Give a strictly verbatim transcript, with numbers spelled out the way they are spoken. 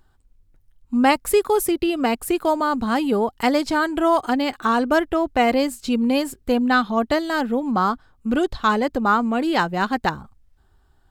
Mexico city, મેક્સિકોમાં ભાઈઓ Alejandro અને Alberto Perez Jimenez તેમના હોટલના રૂમમાં મૃત હાલતમાં મળી આવ્યા હતા.